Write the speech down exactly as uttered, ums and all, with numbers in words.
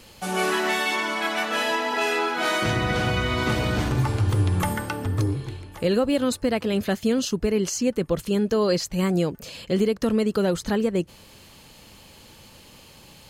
El gobierno espera que la inflación supere el siete por ciento este año. El director médico de Australia de